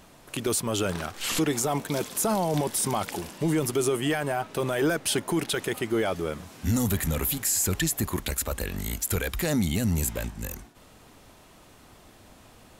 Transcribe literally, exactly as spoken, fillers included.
do smażenia, w których zamknę całą moc smaku. Mówiąc bez owijania, to najlepszy kurczak, jakiego jadłem. Nowy Knorrfix, soczysty kurczak z patelni, z torebkami i jan niezbędny.